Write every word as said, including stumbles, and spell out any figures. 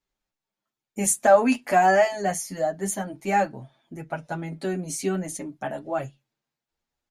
Está ubicada en la ciudad de Santiago, departamento de Misiones, en Paraguay.